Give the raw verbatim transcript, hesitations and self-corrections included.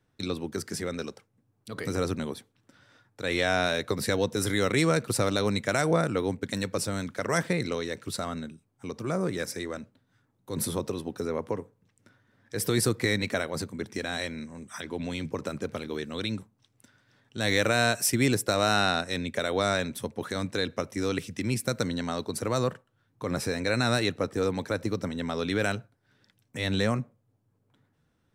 y los buques que se iban del otro. Okay. Ese era su negocio. Traía, conducía botes río arriba, cruzaba el lago Nicaragua, luego un pequeño paseo en carruaje y luego ya cruzaban el, al otro lado y ya se iban con sus otros buques de vapor. Esto hizo que Nicaragua se convirtiera en un, algo muy importante para el gobierno gringo. La guerra civil estaba en Nicaragua en su apogeo entre el Partido Legitimista, también llamado Conservador, con la sede en Granada, y el Partido Democrático, también llamado Liberal, en León.